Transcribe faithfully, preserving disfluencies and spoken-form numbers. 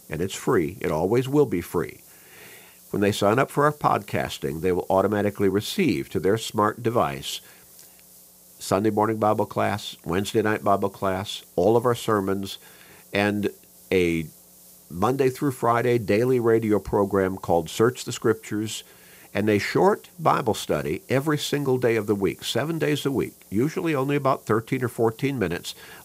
and it's free. It always will be free. When they sign up for our podcasting, they will automatically receive to their smart device Sunday morning Bible class, Wednesday night Bible class, all of our sermons, and a Monday through Friday daily radio program called Search the Scriptures, and a short Bible study every single day of the week, seven days a week, usually only about thirteen or fourteen minutes,